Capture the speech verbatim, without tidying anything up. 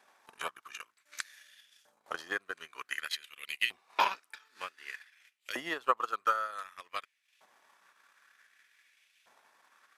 Jordi Pujol. President, benvingut i gràcies per venir aquí. Bon dia. Ahir es va presentar el bar